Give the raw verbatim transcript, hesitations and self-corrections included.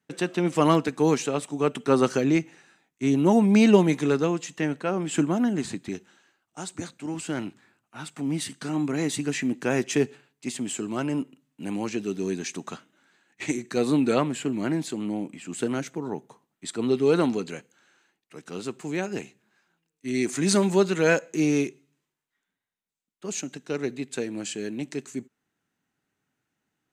Ръцете ми фанал такова, че аз когато казах Али, и много мило ми гледа очите ми казва, мюсюлманин ли си ти? Аз бях трусен. Аз помислих, казвам, бре, сега ще ми каже, че ти си мюсюлманин, не може да дойдеш тук. И казвам, да, мюсюлманин съм, но Исус е наш пророк. Искам да дойдам вътре. Той каза, заповядай. И влизам вътре и точно така редица имаше, никакви